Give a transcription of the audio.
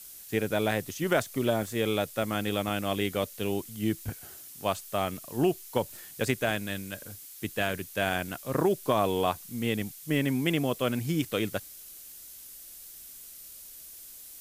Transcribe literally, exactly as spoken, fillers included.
Siirretään lähetys Jyväskylään, siellä tämän illan ainoa liigaottelu Jyp vastaan Lukko, ja sitä ennen pitäydytään Rukalla, mieni, mieni, minimuotoinen hiihtoilta.